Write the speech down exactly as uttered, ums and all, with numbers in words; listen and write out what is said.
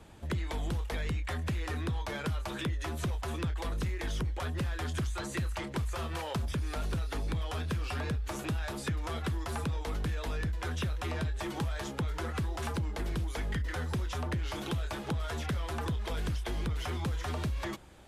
Пиво, водка и коктейли, много разных леденцов. На квартире шум подняли, ждешь соседских пацанов. Темнота, друг молодежи, это знает все вокруг. Снова белые перчатки одеваешь поверх рук. В клубе музыка грохочет, бежит лазер по очкам. В рот кладешь, что вновь жвачка.